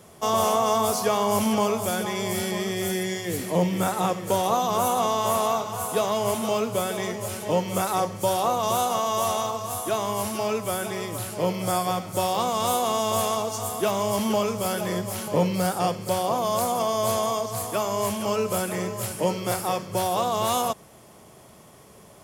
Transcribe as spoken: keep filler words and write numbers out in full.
يا أم البنين أم عباس يا أم البنين أم عباس يا أم البنين أم عباس يا أم البنين أم عباس يا أم البنين أم عباس